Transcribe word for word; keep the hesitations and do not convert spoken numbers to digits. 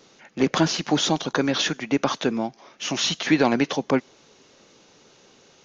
Les principaux centres commerciaux du département sont situés dans la métropole.